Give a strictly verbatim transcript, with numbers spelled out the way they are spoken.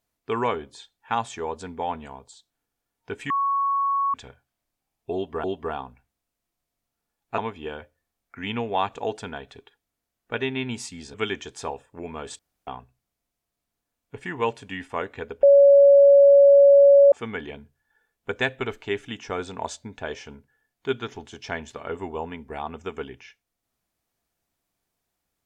the roads, house yards and barnyards, the few winter, all brown, all brown. At time of year, green or white alternated, but in any season, the village itself wore most brown. A few well-to-do folk had the vermilion, but that bit of carefully chosen ostentation did little to change the overwhelming brown of the village.